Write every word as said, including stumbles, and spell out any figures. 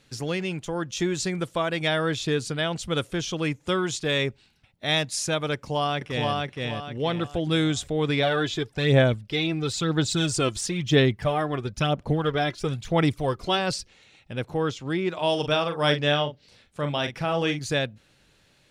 is leaning toward choosing the Fighting Irish. His announcement officially Thursday at seven o'clock. And, and wonderful news for the Irish if they have gained the services of C J Carr, one of the top quarterbacks in the twenty-four class. And, of course, read all about it right now from my colleagues at